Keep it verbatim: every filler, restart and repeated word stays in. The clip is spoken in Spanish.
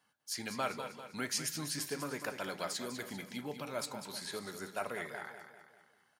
Sin embargo, no existe un sistema de catalogación definitivo para las composiciones de Tárrega.